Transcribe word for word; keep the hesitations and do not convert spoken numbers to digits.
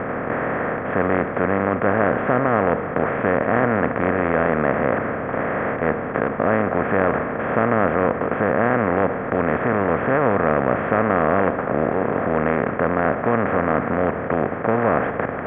Se liittyy niin tähän sanaloppuun, se N-kirjaimeen. Että aina kun siellä sana, se N loppuu, niin silloin seuraava sana alkuun, niin tämä konsonant muuttuu kovasti.